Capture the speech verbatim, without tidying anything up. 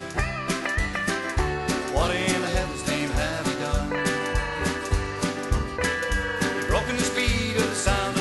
What in heaven's name have you done? You've broken the speed of the sound